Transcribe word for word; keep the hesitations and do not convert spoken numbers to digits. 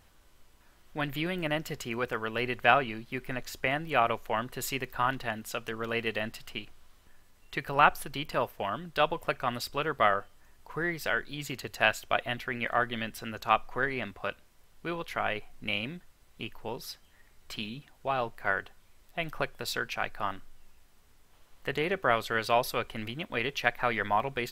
When viewing an entity with a related value, you can expand the AutoForm to see the contents of the related entity. To collapse the detail form, double-click on the splitter bar. Queries are easy to test by entering your arguments in the top query input. We will try name equals T wildcard and click the search icon. The data browser is also a convenient way to check how your model-based